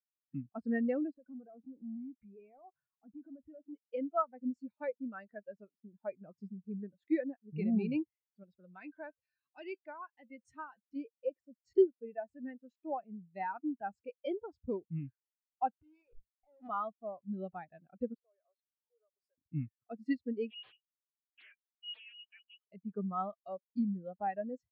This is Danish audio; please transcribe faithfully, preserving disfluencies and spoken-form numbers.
Mm. Og som jeg nævnte, så kommer der også nogle nye bjerge, og de kommer til at sådan ændre, hvad kan man sige, højden i Minecraft, altså sådan højden op til sådan himlen og skyerne, det giver det mm. mening, når man spiller Minecraft. Og det gør, at det tager det ekstra tid, fordi der er simpelthen så stor en verden, der skal ændres på. Mm. Og det er jo meget for medarbejderne, og det forstår jeg også hundrede procent. Mm. Og til sidst, men ikke, at de går meget op i medarbejdernes